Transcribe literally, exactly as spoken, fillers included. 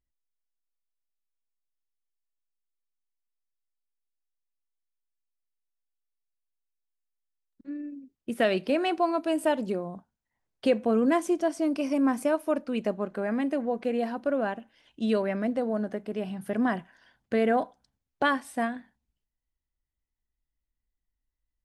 Mm, ¿Y sabe qué me pongo a pensar yo? Que por una situación que es demasiado fortuita, porque obviamente vos querías aprobar y obviamente vos no te querías enfermar, pero pasa,